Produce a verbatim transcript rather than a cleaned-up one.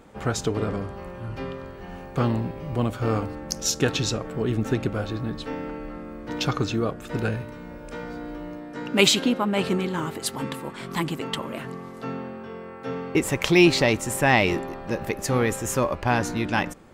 pressed or whatever, you know, bung one of her sketches up or even think about it, and it chuckles you up for the day. May she keep on making me laugh, it's wonderful. Thank you, Victoria. It's a cliche to say that Victoria's the sort of person you'd like to